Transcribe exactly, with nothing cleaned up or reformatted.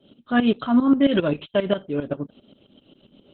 一回カマンベールが液体だって言われたこと